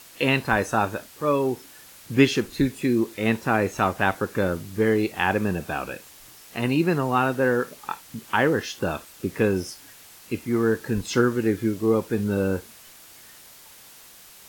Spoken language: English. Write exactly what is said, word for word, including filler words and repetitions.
anti-South, pro-Bishop Tutu, anti-South Africa, very adamant about it. And even a lot of their Irish stuff, because if you were a conservative who grew up in the